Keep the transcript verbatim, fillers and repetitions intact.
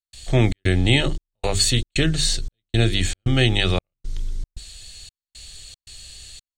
ungal-nni ɣef tikkelt akken ad yefhem ayen yeḍran.